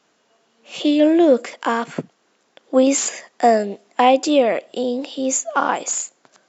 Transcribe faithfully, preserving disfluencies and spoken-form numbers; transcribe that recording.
He looked up with an idea in his eyes.